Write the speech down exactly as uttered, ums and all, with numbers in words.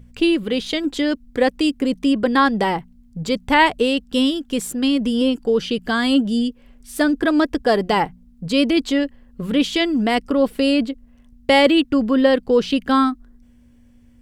'मधुमक्खी वृशण च प्रतिकृति बनांदा ऐ, जित्थै एह् केईं किस्में दियें कोशिकाएं गी संक्रमत करदा ऐ, जेह्दे च वृशण मैक्रोफेज, पेरिटुबुलर कोशिकां